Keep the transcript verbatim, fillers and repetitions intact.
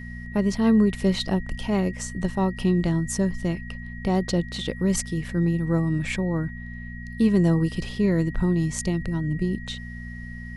By the time we'd fished up the kegs, the fog came down so thick, Dad judged it risky for me to row him ashore, even though we could hear the ponies stamping on the beach.